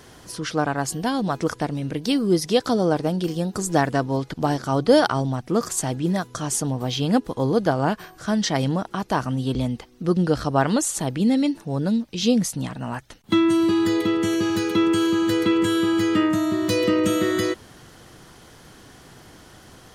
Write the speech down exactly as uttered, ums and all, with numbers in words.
Катышуучулар арасында алматылыктар менен бирге өзге калалардан келген кыздар да болду. Байкауду алматылык Сабина Касымова жеңип, Улуу Дала ханшайымы атагын ээленди. Бүгүнкү кабарыбыз Сабина мен онун жеңисине арналат.